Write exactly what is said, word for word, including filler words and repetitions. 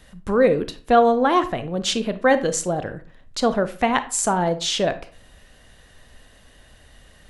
Brute fell a-laughing when she had read this letter, till her fat sides shook.